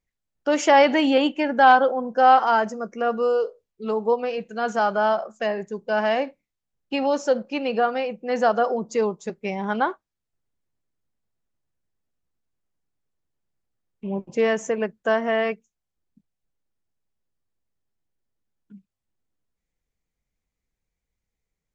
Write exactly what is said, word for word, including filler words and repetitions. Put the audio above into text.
तो शायद यही किरदार उनका आज मतलब लोगों में इतना ज्यादा फैल चुका है कि वो सबकी निगाह में इतने ज्यादा ऊंचे उठ चुके हैं, है ना। मुझे ऐसे लगता है।